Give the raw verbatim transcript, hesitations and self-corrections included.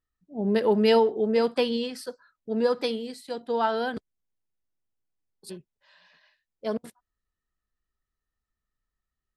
O meu, o meu, o meu tem isso, o meu tem isso e eu estou há anos. Eu não